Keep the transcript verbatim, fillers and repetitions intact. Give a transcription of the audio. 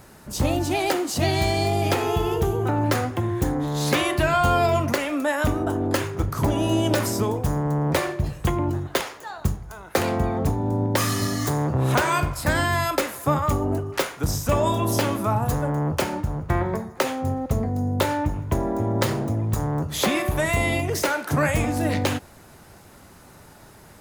Change, change, change. She don't remember the Queen of Soul. Hard time before the soul survivor. She thinks I'm crazy.